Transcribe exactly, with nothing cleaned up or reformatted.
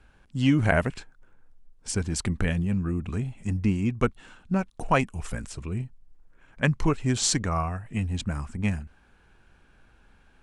"You have it," said his companion rudely, indeed, but not quite offensively, and put his cigar in his mouth again.